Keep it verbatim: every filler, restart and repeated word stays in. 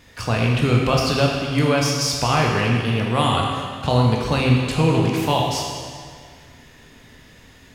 claimed to have busted up the U S spy ring in Iran, calling the claim totally false.